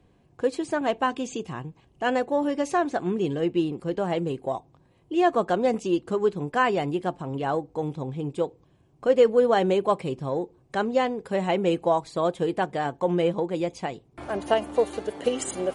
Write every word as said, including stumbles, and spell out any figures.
佢出生喺巴基斯坦，但係過去嘅三十五年裏邊，佢都喺美國。呢一個感恩節，佢會同家人以及朋友共同慶祝，佢哋會為美國祈禱，感恩佢喺美國所取得嘅咁美好嘅一切。I'm thankful for the peace and the